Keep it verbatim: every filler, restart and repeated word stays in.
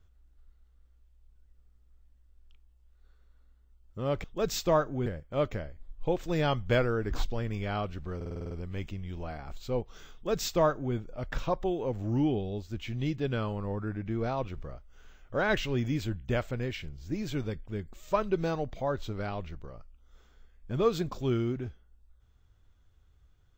Okay, let's start with, okay, hopefully I'm better at explaining algebra than making you laugh. So let's start with a couple of rules that you need to know in order to do algebra. Or actually, these are definitions. These are the, the fundamental parts of algebra. And those include